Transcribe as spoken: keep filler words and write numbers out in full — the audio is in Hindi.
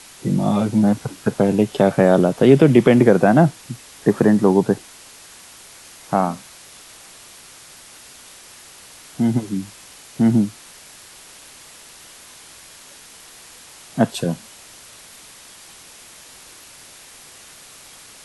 दिमाग में सबसे पहले क्या ख्याल आता है, ये तो डिपेंड करता है ना डिफरेंट लोगों पे। हाँ। हम्म हम्म हम्म हम्म, अच्छा।